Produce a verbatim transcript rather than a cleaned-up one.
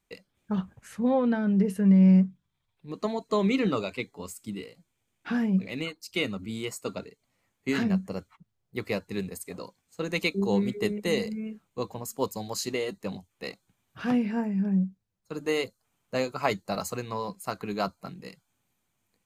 あ、そうなんですね。もともと見るのが結構好きで、はい。なんか エヌエイチケー の ビーエス とかで冬はい。になったらよくやってるんですけど、それで結構見てて、ええ、うわ、このスポーツ面白いって思って、はいはいはい。それで大学入ったらそれのサークルがあったんで、